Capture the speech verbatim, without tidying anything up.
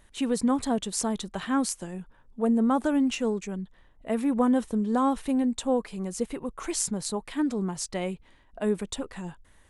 She was not out of sight of the house, though, when the mother and children, every one of them laughing and talking as if it were Christmas or Candlemas Day, overtook her.